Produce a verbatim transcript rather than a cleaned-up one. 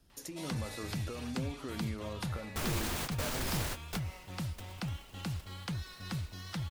Intestinal muscles, the motor neurons control